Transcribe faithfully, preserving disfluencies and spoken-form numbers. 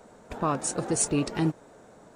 parts of the state and